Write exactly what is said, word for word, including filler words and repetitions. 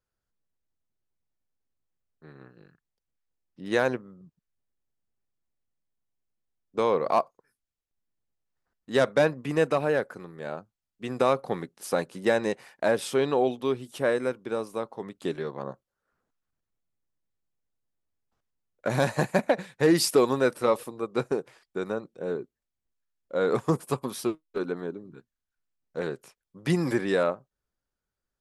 Hmm. Yani doğru. A- ya ben Bin'e daha yakınım ya. Bin daha komikti sanki. Yani Ersoy'un olduğu hikayeler biraz daha komik geliyor bana. He işte onun etrafında da dönen, evet. Evet, onu tam söylemeyelim de. Evet. Bindir ya.